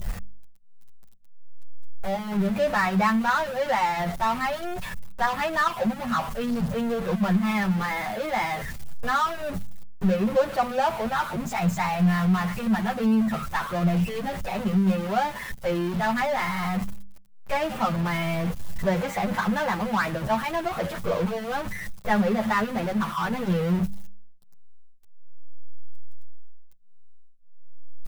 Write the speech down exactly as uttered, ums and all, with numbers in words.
Ồ, những cái bài đăng đó ý là tao thấy tao thấy nó cũng học y y như tụi mình ha, mà ý là nó điểm của trong lớp của nó cũng sàn sàn à, mà khi mà nó đi thực tập rồi này kia nó trải nghiệm nhiều á thì tao thấy là cái phần mà về cái sản phẩm nó làm ở ngoài được tao thấy nó rất là chất lượng luôn á. Tao nghĩ là tao với mày nên học hỏi nó nhiều.